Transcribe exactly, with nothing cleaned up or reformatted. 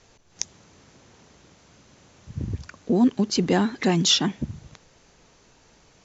Он у тебя раньше.